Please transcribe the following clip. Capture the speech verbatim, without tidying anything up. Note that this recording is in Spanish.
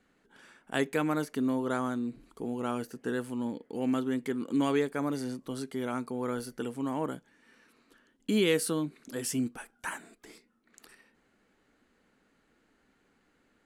Hay cámaras que no graban como graba este teléfono, o más bien que no había cámaras entonces que graban como graba este teléfono ahora. Y eso es impactante.